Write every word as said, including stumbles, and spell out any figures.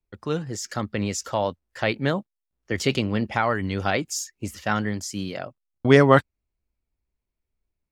His company is called Kitemill. They're taking wind power to new heights. He's the founder and C E O. Where work